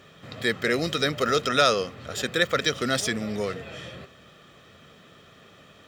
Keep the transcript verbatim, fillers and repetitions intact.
Te pregunto también por el otro lado, hace tres partidos que no hacen un gol.